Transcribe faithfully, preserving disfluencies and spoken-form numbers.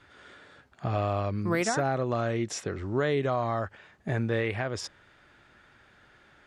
um, radar? satellites, there's radar, and they have a